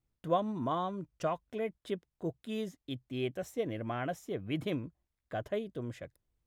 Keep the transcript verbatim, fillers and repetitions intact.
त्वं मां chocolate chip cookies इत्येतस्य निर्माणस्य विधिं कथयितुं शक्नोषि?